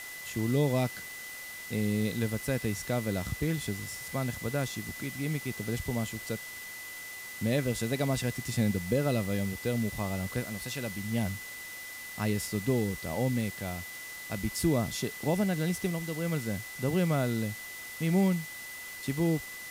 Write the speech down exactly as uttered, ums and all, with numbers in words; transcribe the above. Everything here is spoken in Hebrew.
שהוא לא רק אה, לבצע את העסקה ולהכפיל, שזו סיסמה נכבדה, שיווקית, גימיקית, אבל יש פה משהו קצת מעבר, שזה גם מה שרציתי שנדבר עליו היום יותר מאוחר, על הנושא של הבניין, היסודות, העומק, הביצוע, שרוב הנדל"ניסטים לא מדברים על זה. מדברים על מימון, שיווק,